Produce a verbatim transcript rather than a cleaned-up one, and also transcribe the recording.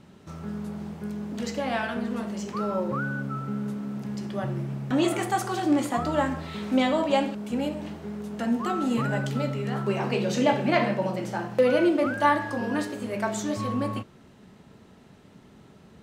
Yo es que ahora mismo necesito situarme. A mí es que estas cosas me saturan, me agobian. Tienen tanta mierda aquí metida. Cuidado, que yo soy la primera que me pongo tensa. Deberían inventar como una especie de cápsulas herméticas